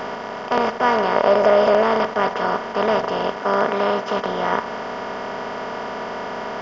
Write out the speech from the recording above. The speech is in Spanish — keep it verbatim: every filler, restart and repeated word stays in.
En España, el tradicional despacho de leche o lechería.